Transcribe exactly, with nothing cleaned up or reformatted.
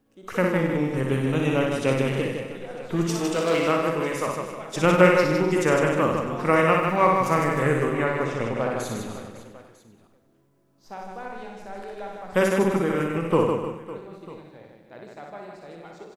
크렘린궁 대변인은 이날 기자들에게 두 지도자가 이날을 통해서 지난달 중국이 제안했던 우크라이나 평화 구상에 대해 논의할 것이라고 밝혔습니다. 페스코프 대변인은 또